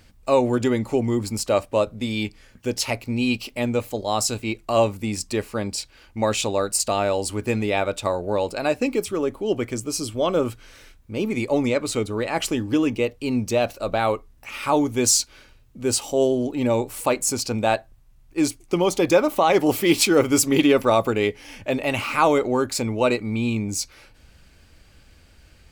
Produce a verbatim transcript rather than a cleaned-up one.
oh, we're doing cool moves and stuff, but the the technique and the philosophy of these different martial arts styles within the Avatar world. And I think it's really cool because this is one of maybe the only episodes where we actually really get in depth about how this this whole, you know, fight system that is the most identifiable feature of this media property and, and how it works and what it means.